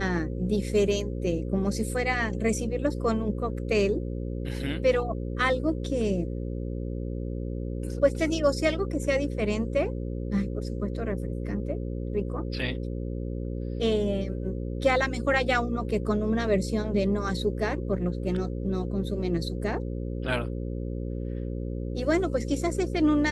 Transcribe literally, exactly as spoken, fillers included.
diferente, como si fuera recibirlos con un cóctel, Ujú. pero algo que, pues te digo, si algo que sea diferente, ay, por supuesto, refrescante, rico, Sí. eh, que a lo mejor haya uno que con una versión de no azúcar, por los que no, no consumen azúcar. Claro. Y bueno, pues quizás es en una